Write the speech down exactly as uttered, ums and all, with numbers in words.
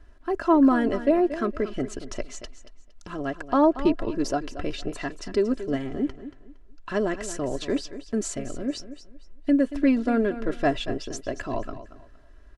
I call mine a very comprehensive taste. I like all people whose occupations have to do with land. I like soldiers and sailors, and the three learned professions, as they call them.